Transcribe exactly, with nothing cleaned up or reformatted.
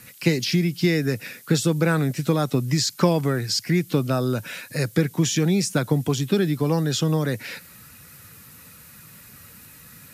che ci richiede questo brano intitolato Discover, scritto dal eh, percussionista, compositore di colonne sonore